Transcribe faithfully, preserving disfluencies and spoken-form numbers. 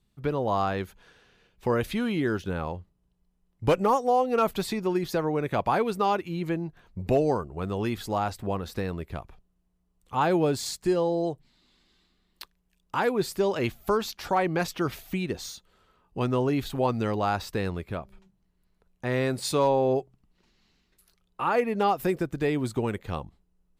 been alive for a few years now, but not long enough to see the Leafs ever win a cup. I was not even born when the Leafs last won a Stanley Cup. I was still, I was still a first trimester fetus when the Leafs won their last Stanley Cup. And so I did not think that the day was going to come